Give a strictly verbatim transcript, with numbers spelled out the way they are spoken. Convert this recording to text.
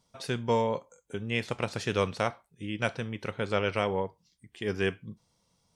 bo nie jest to praca siedząca i na tym mi trochę zależało, kiedy